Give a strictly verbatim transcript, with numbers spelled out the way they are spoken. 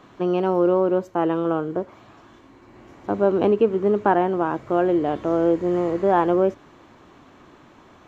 ഇങ്ങനെ ഓരോ ഓരോ സ്ഥലങ്ങളുണ്ട്. അപ്പം എനിക്ക് ഇതിന് പറയാൻ വാക്കുകളില്ല കേട്ടോ. ഇതിന് ഇത് അനുഭവിച്ച്